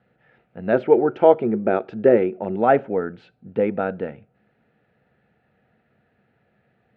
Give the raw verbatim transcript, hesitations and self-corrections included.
And that's what we're talking about today on Life Words Day by Day.